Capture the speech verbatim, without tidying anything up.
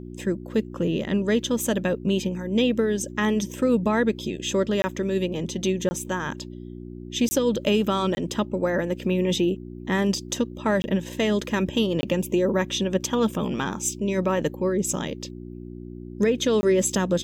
through quickly, and Rachel set about meeting her neighbours and threw a barbecue shortly after moving in to do just that. She sold Avon and Tupperware in the community and took part in a failed campaign against the erection of a telephone mast nearby the quarry site. Rachel re-established